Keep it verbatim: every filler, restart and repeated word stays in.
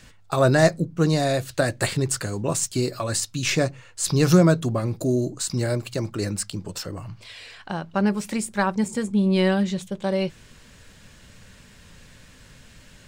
ale ne úplně v té technické oblasti, ale spíše směřujeme tu banku směrem k těm klientským potřebám. Pane Vostrý, správně jste zmínil, že jste tady